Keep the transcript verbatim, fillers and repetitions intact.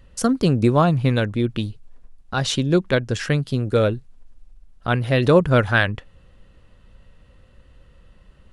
something divine in her beauty, as she looked at the shrinking girl and held out her hand.